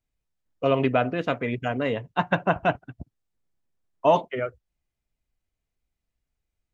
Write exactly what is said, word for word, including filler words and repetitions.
Tolong dibantu ya sampai di sana ya. Oke, oke.